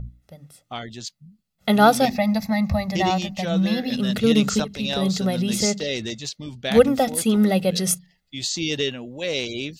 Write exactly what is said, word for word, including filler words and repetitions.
are just And also, a friend of mine pointed hitting out each that other maybe and then including hitting queer something people else, into and my then they research, stay. They just move back wouldn't and that forth a seem little like a bit. just You see it in a wave,